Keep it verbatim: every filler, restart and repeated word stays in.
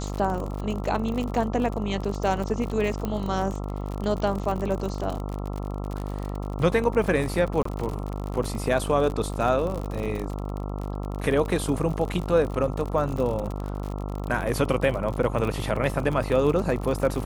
tostado. Me enc- a mí me encanta la comida tostada. No sé si tú eres como más no tan fan de lo tostado. No tengo preferencia por, por, por si sea suave o tostado. Eh, creo que sufro un poquito de pronto cuando... Nah, es otro tema, ¿no? Pero cuando los chicharrones están demasiado duros, ahí puedo estar sufriendo